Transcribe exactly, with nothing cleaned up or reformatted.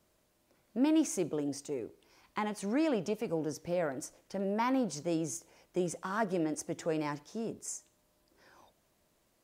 Many siblings do, and it's really difficult as parents to manage these, these arguments between our kids.